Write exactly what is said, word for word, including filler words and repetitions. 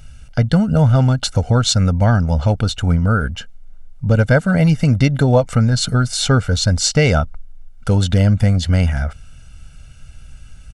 I don't know how much the horse in the barn will help us to emerge, but if ever anything did go up from this Earth's surface and stay up, those damn things may have.